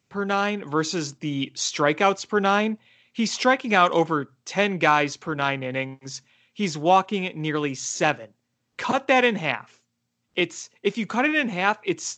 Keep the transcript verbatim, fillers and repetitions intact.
per nine versus the strikeouts per nine. He's striking out over ten guys per nine innings. He's walking at nearly seven. Cut that in half. It's if you cut it in half, it's